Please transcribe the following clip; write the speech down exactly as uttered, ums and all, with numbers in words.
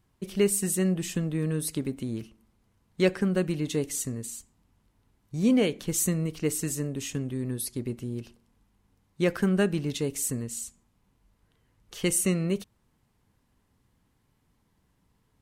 Kesinlikle sizin düşündüğünüz gibi değil. Yakında bileceksiniz. Yine kesinlikle sizin düşündüğünüz gibi değil. Yakında bileceksiniz. Kesinlikle